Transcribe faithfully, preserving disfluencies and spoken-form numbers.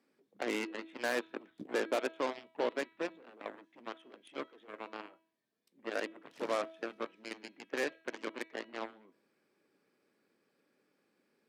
Així les dades són correctes. L'última subvenció que es va donar de la Diputació va ser el dos mil vint-i-tres, però jo crec que hi ha un